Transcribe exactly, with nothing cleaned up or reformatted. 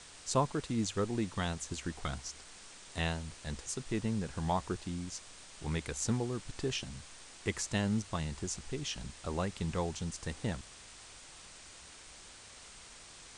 Socrates readily grants his request, and, anticipating that Hermocrates will make a similar petition, extends by anticipation a like indulgence to him.